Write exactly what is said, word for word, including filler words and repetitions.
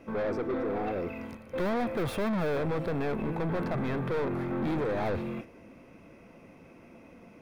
Todas las personas debemos tener un comportamiento ideal.